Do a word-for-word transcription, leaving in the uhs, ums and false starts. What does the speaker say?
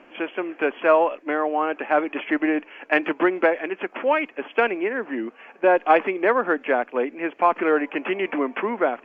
system to sell marijuana, to have it distributed, and to bring back, and it's a quite a stunning interview that I think never hurt Jack Layton. His popularity continued to improve after